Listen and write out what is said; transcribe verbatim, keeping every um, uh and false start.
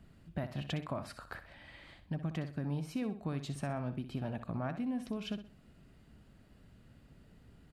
Petra Čajkovskog. Na početku emisije u kojoj će sa vama biti Ivana Komadina slušati